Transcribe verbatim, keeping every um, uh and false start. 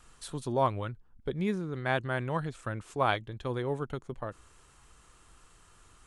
This was a long one, but neither the madman nor his friend flagged until they overtook the party.